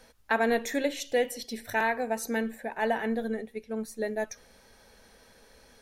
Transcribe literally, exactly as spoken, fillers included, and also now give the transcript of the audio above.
Aber natürlich stellt sich die Frage, was man für alle anderen Entwicklungsländer tut.